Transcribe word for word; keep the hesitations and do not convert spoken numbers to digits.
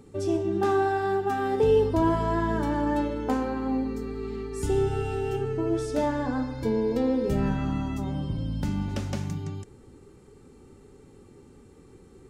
亲妈妈的怀抱，幸福享不了。